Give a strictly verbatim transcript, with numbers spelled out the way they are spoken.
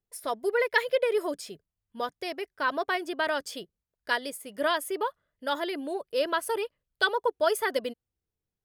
ସବୁବେଳେ କାହିଁକି ଡେରି ହଉଛି? ମତେ ଏବେ କାମ ପାଇଁ ଯିବାର ଅଛି! କାଲି ଶୀଘ୍ର ଆସିବ, ନହେଲେ ମୁଁ ଏ ମାସରେ ତମକୁ ପଇସା ଦେବିନି ।